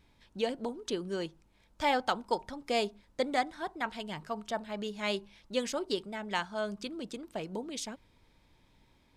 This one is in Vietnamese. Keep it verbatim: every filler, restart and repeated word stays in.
với bốn triệu người. Theo Tổng cục Thống kê, tính đến hết năm hai nghìn không trăm hai mươi hai, dân số Việt Nam là hơn chín mươi chín phẩy bốn mươi sáu